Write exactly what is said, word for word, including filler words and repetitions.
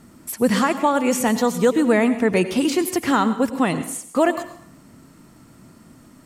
With high-quality essentials you'll be wearing for vacations to come with Quince. Go to